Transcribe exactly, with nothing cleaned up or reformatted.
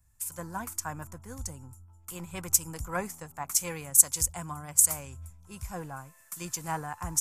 for the lifetime of the building, inhibiting the growth of bacteria such as M R S A, E. coli, Legionella and